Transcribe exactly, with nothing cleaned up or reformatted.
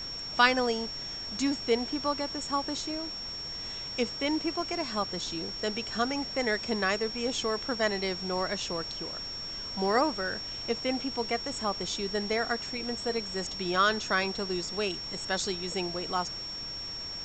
Finally, do thin people get this health issue? If thin people get a health issue, then becoming thinner can neither be a sure preventative nor a sure cure. Moreover, if thin people get this health issue, then there are treatments that exist beyond trying to lose weight, especially using weight loss